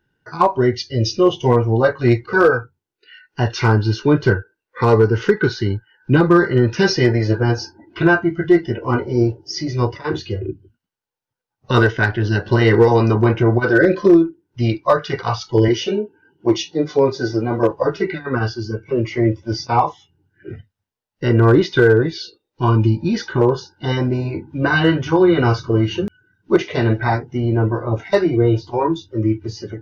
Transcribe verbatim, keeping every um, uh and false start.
outbreaks and snowstorms will likely occur at times this winter. However, the frequency, number, and intensity of these events cannot be predicted on a seasonal timescale. Other factors that play a role in the winter weather include the Arctic oscillation, which influences the number of Arctic air masses that penetrate into the south and nor'easterlies on the east coast, and the Madden-Julian oscillation, which can impact the number of heavy rainstorms in the Pacific